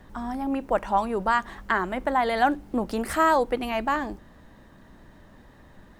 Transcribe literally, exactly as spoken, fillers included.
อ๋อยังมีปวดท้องอยู่บ้างอ่าไม่เป็นไรเลยแล้วหนูกินข้าวเป็นยังไงบ้าง